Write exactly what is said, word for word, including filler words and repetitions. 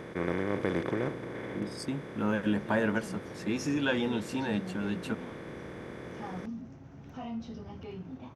¿Es una misma película? Sí, lo del Spider-Verse. Sí, sí, sí, la vi en el cine, de hecho, de hecho. 다음은 화랑초등학교입니다.